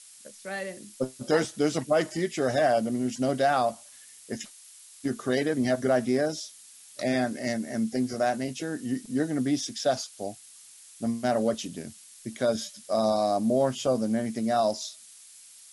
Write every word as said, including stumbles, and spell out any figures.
That's right. And but there's there's a bright future ahead. I mean, there's no doubt. If you're creative and you have good ideas and and and things of that nature, you, you're going to be successful no matter what you do. Because uh, more so than anything else,